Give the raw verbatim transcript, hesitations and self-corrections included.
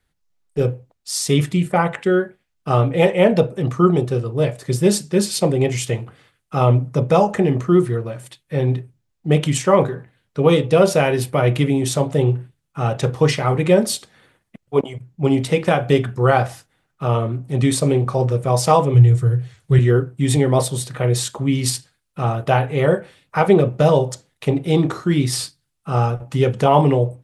the safety factor um, and, and the improvement of the lift, because this this is something interesting. Um, the belt can improve your lift and make you stronger. The way it does that is by giving you something uh, to push out against. When you when you take that big breath um, and do something called the Valsalva maneuver, where you're using your muscles to kind of squeeze uh, that air, having a belt can increase uh, the abdominal